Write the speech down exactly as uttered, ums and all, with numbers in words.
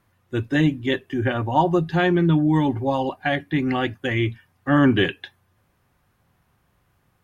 that they get to have all the time in the world while acting like they earned it.